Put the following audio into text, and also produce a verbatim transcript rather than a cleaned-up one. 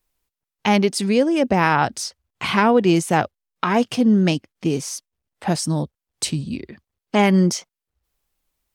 And it's really about how it is that I can make this personal to you. And